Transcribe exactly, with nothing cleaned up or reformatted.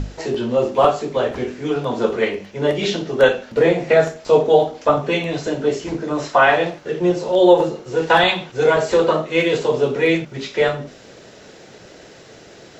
Oxygenous blood supply perfusion of the brain. In addition to that, brain has so-called spontaneous and asynchronous firing. That means all of the time there are certain areas of the brain which can